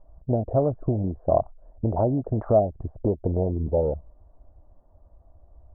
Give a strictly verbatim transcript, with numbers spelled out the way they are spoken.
Now tell us whom you saw, and how you contrived to split the Norman Borough.